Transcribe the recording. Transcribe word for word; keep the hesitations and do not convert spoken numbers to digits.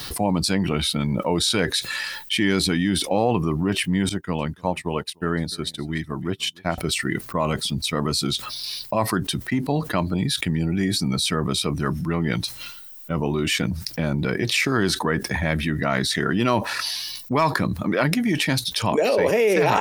Performance English in oh six. She has uh, used all of the rich musical and cultural experiences to weave a rich tapestry of products and services offered to people, companies, communities in the service of their brilliant evolution. And uh, it sure is great to have you guys here. You know, welcome. I mean, I'll give you a chance to talk. No, say, hey, say hi.